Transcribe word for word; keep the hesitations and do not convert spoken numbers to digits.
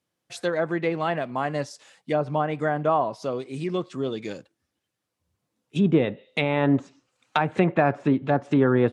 their everyday lineup minus Yasmani Grandal. So he looked really good. He did. And I think that's the, that's the area